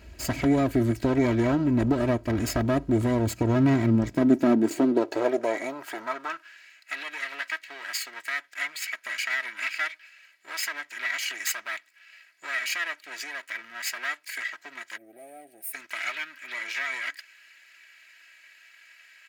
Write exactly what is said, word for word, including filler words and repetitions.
صحية في فيكتوريا اليوم أن بؤرة الإصابات بفيروس كورونا المرتبطة بفندق هوليداي إن في ملبورن الذي أغلقته السلطات أمس حتى إشعار آخر وصلت إلى عشر إصابات. وأشارت وزيرة المواصلات في حكومة الولاية جاسينتا ألين إلى إجراء أكثر